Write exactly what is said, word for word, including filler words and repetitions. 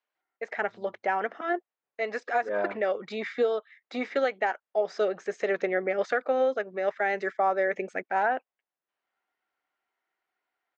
is kind of looked down upon. And just as yeah. a quick note, do you feel do you feel like that also existed within your male circles, like male friends, your father, things like that?